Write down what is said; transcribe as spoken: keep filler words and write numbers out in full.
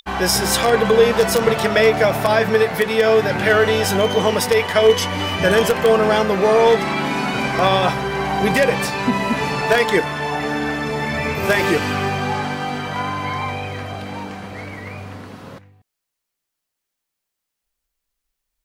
This is hard to believe that somebody can make a five-minute video that parodies an Oklahoma State coach that ends up going around the world. Uh, we did it. Thank you. Thank you.